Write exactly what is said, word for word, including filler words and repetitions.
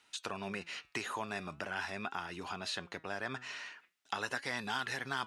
astronomy Tychonem Brahem a Johannesem Keplerem, ale také nádherná